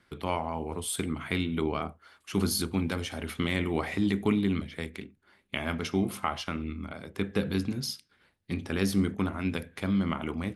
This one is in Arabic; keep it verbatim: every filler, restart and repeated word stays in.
بضاعة وأرص المحل وأشوف الزبون ده مش عارف ماله وأحل كل المشاكل. يعني أنا بشوف عشان تبدأ بيزنس أنت لازم يكون عندك كم معلومات